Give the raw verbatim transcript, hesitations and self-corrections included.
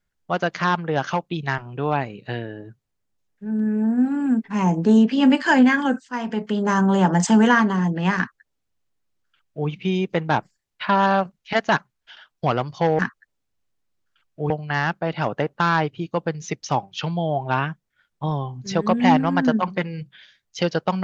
ว่าจะข้ามเรือเข้าปีนังด้วยเอออืมแผนดีพี่ยังไม่เคยนั่งรถไฟไปปีนังเลยอ่ะมันใช้เวลานานไหมอ่ะอุ้ยพี่เป็นแบบถ้าแค่จากหัวลำโพงอุ้ยลงนะไปแถวใต้ๆพี่ก็เป็นสิบสองชั่วโมงละอ๋ออืเชลก็แพลนว่ามันจะต้องเป็นมเชลจะต้อง